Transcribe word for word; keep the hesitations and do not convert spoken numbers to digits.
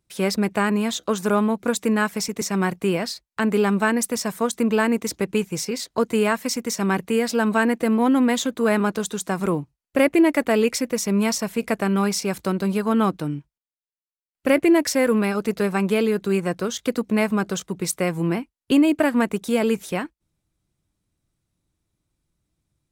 Ποιες μετάνοιας ως δρόμο προς την άφεση της αμαρτίας, αντιλαμβάνεστε σαφώς την πλάνη της πεποίθησης ότι η άφεση της αμαρτίας λαμβάνεται μόνο μέσω του αίματος του Σταυρού. Πρέπει να καταλήξετε σε μια σαφή κατανόηση αυτών των γεγονότων. Πρέπει να ξέρουμε ότι το Ευαγγέλιο του Ύδατος και του Πνεύματος που πιστεύουμε, είναι η πραγματική αλήθεια.